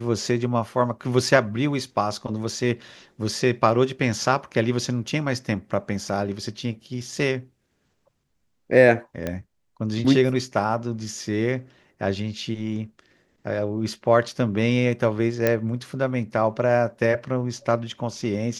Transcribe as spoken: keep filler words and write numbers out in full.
você de uma forma que você abriu o espaço, quando você, você parou de pensar, porque ali você não tinha mais tempo para pensar, ali você tinha que ser. É, É. Quando a gente chega muito. no estado de ser, a gente, é, o esporte também é, talvez é muito fundamental para até para o estado de consciência